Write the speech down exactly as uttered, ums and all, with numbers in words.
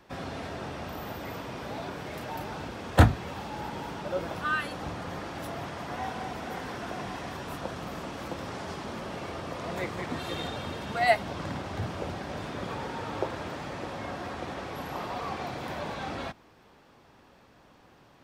Where?